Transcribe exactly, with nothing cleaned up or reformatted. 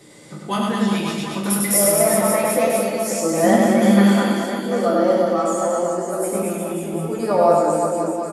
Quanta gente, quantas pessoas... É, realmente é isso, né? E olha, nossa, eu também fico curiosa.